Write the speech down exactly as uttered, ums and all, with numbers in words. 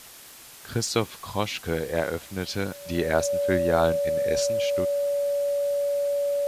Christoph Kroschke eröffnete die ersten Filialen in Essen, Stuttgart